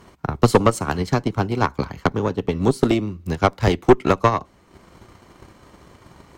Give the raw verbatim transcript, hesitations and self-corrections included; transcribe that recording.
ผสมผสานในชาติพันธุ์ที่หลากหลายครับไม่ว่าจะเป็นมุสลิมนะครับไทยพุทธแล้วก็